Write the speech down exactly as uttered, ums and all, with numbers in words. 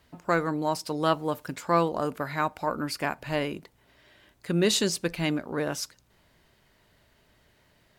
program lost a level of control over how partners got paid. Commissions became at risk.